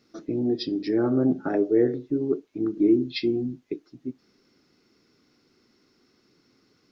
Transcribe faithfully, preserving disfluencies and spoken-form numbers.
English and German. I value engaging activities